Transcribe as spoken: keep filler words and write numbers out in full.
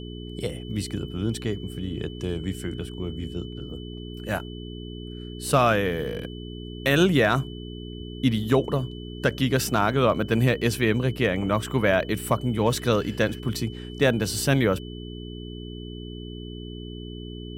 Ja, vi skider på videnskaben, fordi at, øh, vi føler sgu, at vi ved bedre. Ja. Så øh, alle jer idioter, der gik og snakkede om, at den her S V M-regering nok skulle være et fucking jordskred i dansk politik, det er den da så sandelig også.